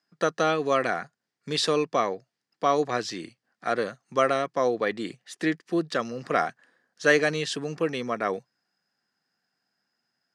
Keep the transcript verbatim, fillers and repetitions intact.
टाटा वाडा, मिसल पाव, पाव भाजी आरो वाडा पाव बायदि स्ट्रिट फुड जामुंफ्रा जायगानि सुबुंफोरनि मादाव